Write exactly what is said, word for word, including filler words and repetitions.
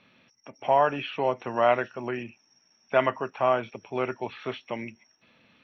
The party sought to radically democratize the political system